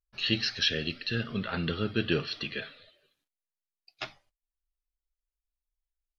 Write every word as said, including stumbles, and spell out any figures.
Kriegsgeschädigte und andere Bedürftige.